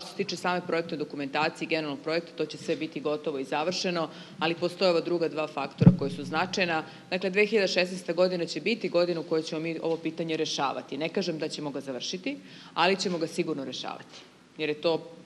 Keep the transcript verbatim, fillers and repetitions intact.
Što se tiče same projektne dokumentacije i generalnog projekta, to će sve biti gotovo i završeno, ali postoje ova druga dva faktora koji su značajna. Dakle, dve hiljade šesnaesta. godina će biti godina u kojoj ćemo mi ovo pitanje rešavati. Ne kažem da ćemo ga završiti, ali ćemo ga sigurno rešavati, jer je to